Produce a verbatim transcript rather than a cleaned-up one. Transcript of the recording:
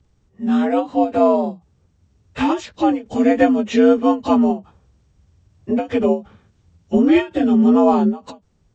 なるほど。確かにこれでも十分かも。だけど、お目当てのものはなかった。